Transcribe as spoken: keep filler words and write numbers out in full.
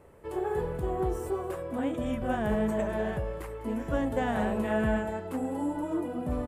May iba na yung pandangan.